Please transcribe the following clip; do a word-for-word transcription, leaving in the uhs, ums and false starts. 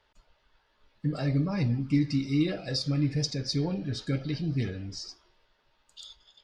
Im Allgemeinen gilt die Ehe als Manifestation des göttlichen Willens.